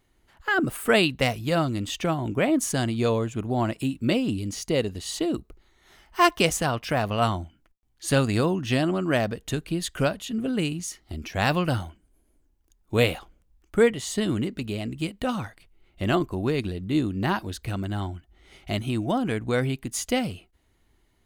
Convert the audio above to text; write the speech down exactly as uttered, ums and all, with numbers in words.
I'm afraid that young and strong grandson of yours would want to eat me instead of the soup. I guess I'll travel on." So the old gentleman rabbit took his crutch and valise and traveled on. Well, pretty soon it began to get dark, and Uncle Wiggily knew night was coming on, and he wondered where he could stay.